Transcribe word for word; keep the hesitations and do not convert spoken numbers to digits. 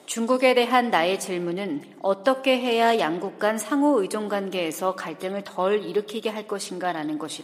중국에 대한 나의 질문은 어떻게 해야 양국 간 상호 의존 관계에서 갈등을 덜 일으키게 할 것인가라는 것이다.